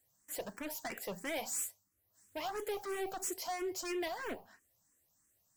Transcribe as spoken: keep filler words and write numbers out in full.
at the prospect of this, where would they be able to turn to now?